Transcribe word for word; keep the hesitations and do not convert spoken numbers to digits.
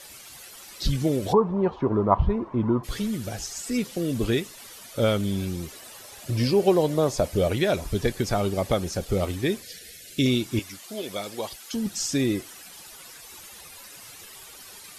qui vont revenir sur le marché et le prix va s'effondrer euh, du jour au lendemain. Ça peut arriver, alors peut-être que ça arrivera pas, mais ça peut arriver. Et, et du coup, on va avoir toutes ces